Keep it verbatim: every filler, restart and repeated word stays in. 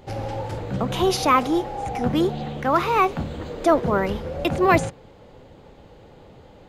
Okay, Shaggy, Scooby, go ahead. Don't worry, it's more